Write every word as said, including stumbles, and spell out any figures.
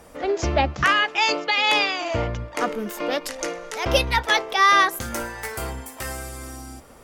Ins Bett. Ab ins Bett. Ab ins Bett. Der Kinderpodcast.